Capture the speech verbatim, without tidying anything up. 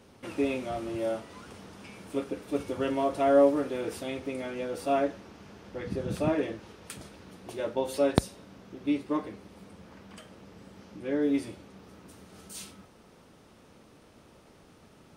thing on the, uh, flip, the, flip the rim out tire over and do the same thing on the other side. Break to the other side, and you got both sides, your beads broken. Very easy.